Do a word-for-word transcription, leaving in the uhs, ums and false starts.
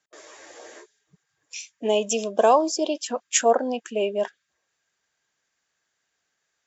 найди в браузере черный клевер